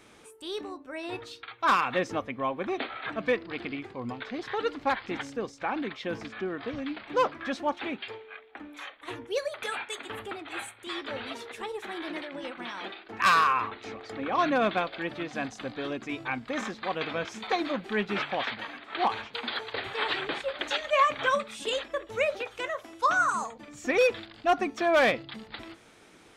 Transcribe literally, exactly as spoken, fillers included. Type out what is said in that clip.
Stable bridge. Ah, there's nothing wrong with it. A bit rickety for my taste, but the fact it's still standing shows its durability. Look, just watch me. I really don't think it's gonna be stable. We should try to find another way around. Ah, trust me, I know about bridges and stability, and this is one of the most stable bridges possible. Watch. Dad, you should do that. Don't shake the bridge. It's gonna fall. See? Nothing to it.